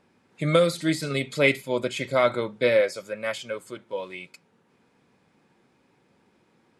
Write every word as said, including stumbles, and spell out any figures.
He most recently played for the Chicago Bears of the National Football League.